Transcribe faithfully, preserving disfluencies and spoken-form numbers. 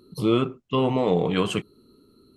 ずっともう幼少期